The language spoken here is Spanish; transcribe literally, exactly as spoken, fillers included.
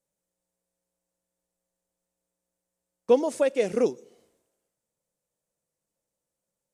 ¿Cómo fue que Ruth